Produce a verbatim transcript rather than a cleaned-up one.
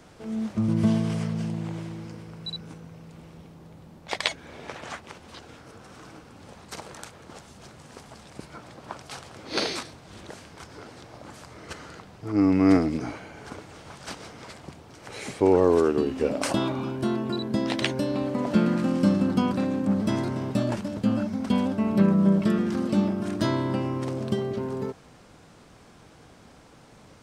And then forward we go.